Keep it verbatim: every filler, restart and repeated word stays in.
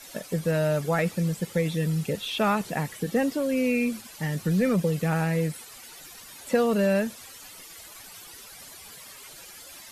the wife in this equation gets shot accidentally and presumably dies. Tilda